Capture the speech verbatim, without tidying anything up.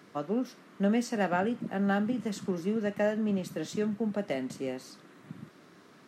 mòduls només serà vàlid en l'àmbit exclusiu de cada administració amb competències.